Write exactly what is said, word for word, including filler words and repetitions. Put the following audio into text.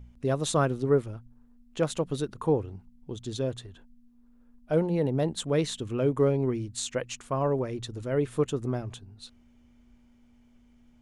The other side of the river, just opposite the cordon, was deserted. Only an immense waste of low-growing reeds stretched far away to the very foot of the mountains.